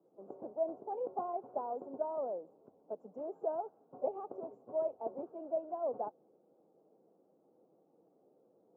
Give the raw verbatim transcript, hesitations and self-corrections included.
could win twenty-five thousand dollars. But to do so, they have to exploit everything they know about